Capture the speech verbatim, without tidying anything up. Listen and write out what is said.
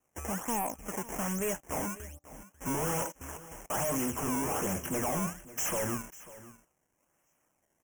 De har på sitt samvete. Nu har vi kommunikation med dem som